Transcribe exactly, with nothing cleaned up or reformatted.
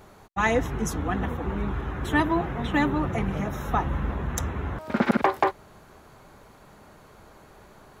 Life is wonderful. Travel, travel, and have fun.